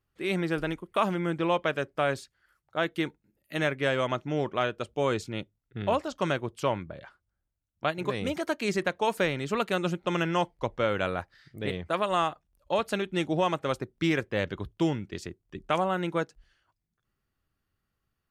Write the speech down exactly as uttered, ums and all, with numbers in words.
ihmisiltä niin kuin kahvimyynti lopetettaisiin, kaikki energiajuomat muut laitettaisiin pois, niin hmm. oltaisiko me kuin zombeja? Vai niin kuin, niin. minkä takia sitä kofeiiniä? Sullakin on tuossa nyt tommoinen nokko pöydällä. Niin. Niin tavallaan, oot sä nyt niin kuin huomattavasti pirteempi kuin tunti sitten? Tavallaan niin kuin, että